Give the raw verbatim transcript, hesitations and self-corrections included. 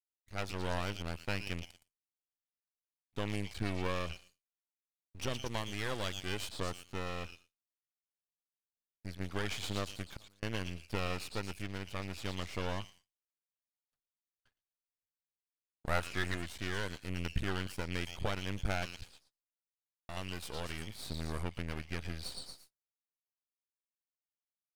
has arrived, and I thank him. Don't mean to uh, jump him on the air like this, but uh, he's been gracious enough to come in and uh, spend a few minutes on this Yom HaShoah. Last year he was here in an appearance that made quite an impact on this audience, and we were hoping that we'd get his